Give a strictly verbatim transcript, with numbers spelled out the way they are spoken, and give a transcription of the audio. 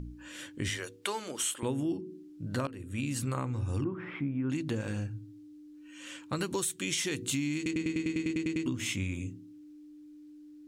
že tomu slovu dali význam hluší lidé, anebo spíše ti hluší.